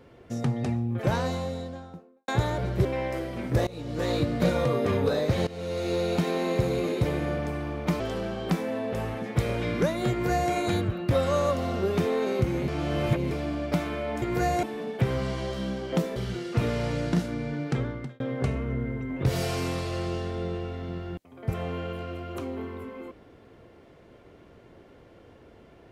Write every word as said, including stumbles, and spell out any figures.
Rain, rain, go away. Rain, rain, go away. Rain.